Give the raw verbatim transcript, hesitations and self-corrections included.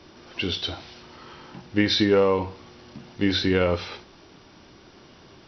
just V C O, V C F,